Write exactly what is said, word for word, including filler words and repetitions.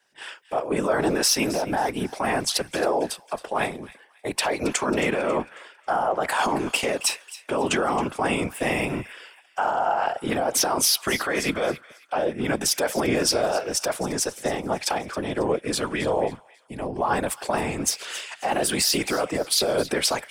But we learn in this scene that Maggie plans to build a plane, a Titan Tornado, uh, like home kit, build your own plane thing. Uh, you know, it sounds pretty crazy, but uh, you know, this definitely is a this definitely is a thing. Like Titan Tornado is a real, you know, line of planes. And as we see throughout the episode, there's like